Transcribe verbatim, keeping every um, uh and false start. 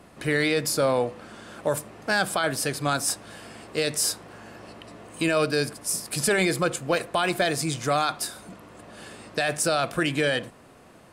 period, so or eh, five to six months. It's, you know, the considering as much body fat as he's dropped, that's uh, pretty good.